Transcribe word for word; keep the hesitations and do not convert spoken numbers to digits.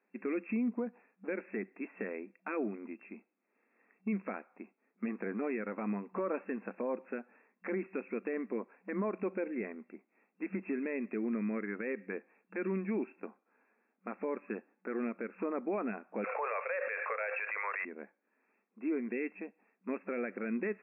capitolo cinque, versetti sei a undici. Infatti, mentre noi eravamo ancora senza forza, Cristo a suo tempo è morto per gli empi. Difficilmente uno morirebbe per un giusto, ma forse per una persona buona qualcuno avrebbe il coraggio di morire. Dio invece mostra la grandezza